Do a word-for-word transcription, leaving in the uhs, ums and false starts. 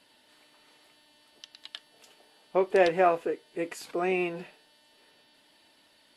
Hope that helped explain